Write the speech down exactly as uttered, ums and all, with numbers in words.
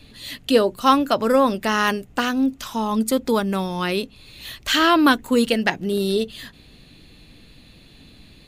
เกี่ยวข้องกับเรื่องการตั้งท้องเจ้าตัวน้อยถ้ามาคุยกันแบบนี้